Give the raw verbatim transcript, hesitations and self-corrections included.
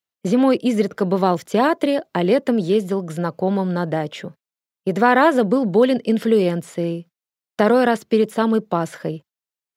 Зимой изредка бывал в театре, а летом ездил к знакомым на дачу. И два раза был болен инфлюенцией. Второй раз перед самой Пасхой.